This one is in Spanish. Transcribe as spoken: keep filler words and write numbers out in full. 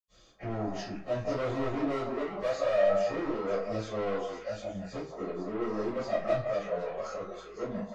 Sí. Entonces, los libros de tu cuerpo pasa al suelo, a esos, a esos insectos, los libros de ahí pasan a plantas o pájaros que se comen.